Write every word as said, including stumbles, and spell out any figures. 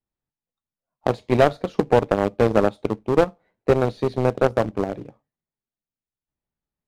Els pilars que suporten el pes de l'estructura tenen sis metres d'amplària.